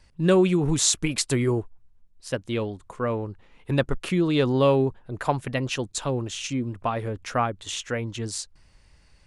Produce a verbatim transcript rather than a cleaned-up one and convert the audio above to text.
"Know you who speaks to you?" said the old crone, in the peculiar low and confidential tone assumed by her tribe to strangers.